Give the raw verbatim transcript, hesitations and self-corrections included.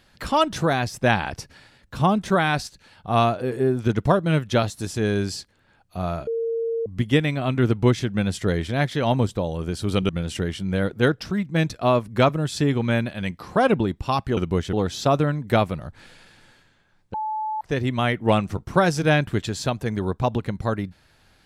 Contrast that. Contrast uh, the Department of Justice's uh, beginning under the Bush administration. Actually, almost all of this was under administration. Their their treatment of Governor Siegelman, an incredibly popular the Bush or Southern governor, that he might run for president, which is something the Republican Party